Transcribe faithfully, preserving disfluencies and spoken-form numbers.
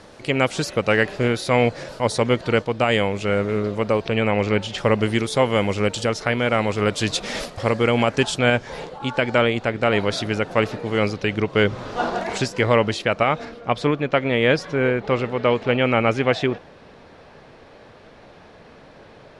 Na wszystko, tak jak są osoby, które podają, że woda utleniona może leczyć choroby wirusowe, może leczyć Alzheimera, może leczyć choroby reumatyczne i tak dalej, i tak dalej, właściwie zakwalifikowując do tej grupy wszystkie choroby świata. Absolutnie tak nie jest. To, że woda utleniona nazywa się